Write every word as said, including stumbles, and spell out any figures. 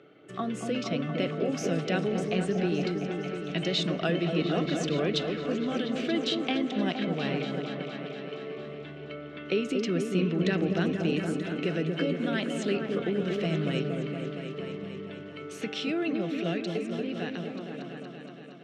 On seating that also doubles as a bed. Additional overhead locker storage with modern fridge and microwave. Easy to assemble double bunk beds give a good night's sleep for all the family. Securing your float is clever.